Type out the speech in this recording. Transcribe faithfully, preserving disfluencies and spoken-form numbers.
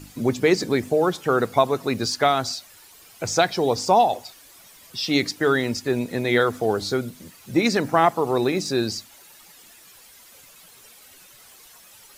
which basically forced her to publicly discuss a sexual assault she experienced in, in the Air Force. So these improper releases